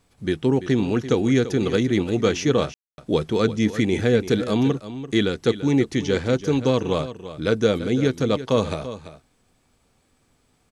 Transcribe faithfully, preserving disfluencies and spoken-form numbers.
بطرق ملتوية غير مباشرة، وتؤدي في نهاية الأمر إلى تكوين اتجاهات ضارة لدى من يتلقاها.